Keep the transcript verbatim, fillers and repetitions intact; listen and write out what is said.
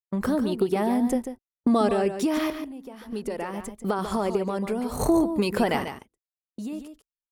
آنها میگویند ما را گرم نگه می‌دارد و حالمان را خوب می‌کند. یک